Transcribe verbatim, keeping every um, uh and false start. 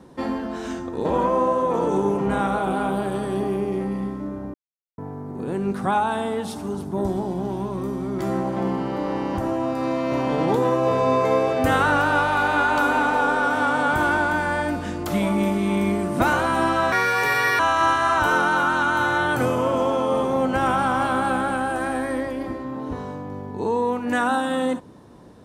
Oh, night when Christ was born. Oh, night divine. Oh, night. Oh, night.